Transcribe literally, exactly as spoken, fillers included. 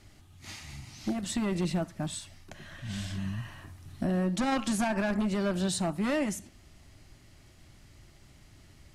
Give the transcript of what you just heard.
Nie przyjedzie siatkarz. Mhm. George zagra w niedzielę w Rzeszowie. Jest